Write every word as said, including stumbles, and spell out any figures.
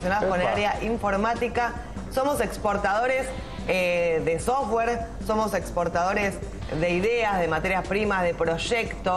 con el área informática. Somos exportadores eh, de software, somos exportadores de ideas, de materias primas, de proyectos.